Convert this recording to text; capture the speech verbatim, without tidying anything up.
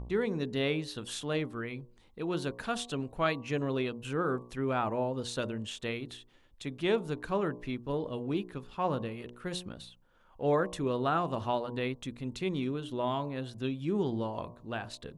During the days of slavery, it was a custom quite generally observed throughout all the southern states to give the colored people a week of holiday at Christmas, or to allow the holiday to continue as long as the Yule log lasted.